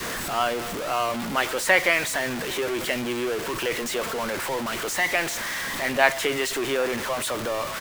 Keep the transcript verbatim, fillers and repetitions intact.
uh, um, microseconds, and here we can give you a put latency of two hundred four microseconds, and that changes to here in terms of the